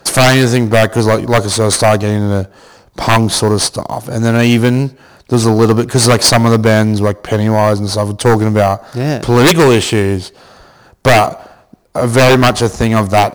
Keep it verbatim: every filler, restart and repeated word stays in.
It's funny to think back because, like, like I said, I started getting into punk sort of stuff, and then I even there's a little bit because like some of the bands like Pennywise and stuff were talking about yeah. political issues, but a very much a thing of that